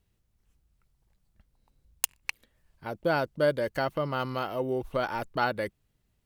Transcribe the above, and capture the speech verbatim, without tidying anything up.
Akpe akpe ɖeka ƒe mama ewo ƒe akpa ɖeka.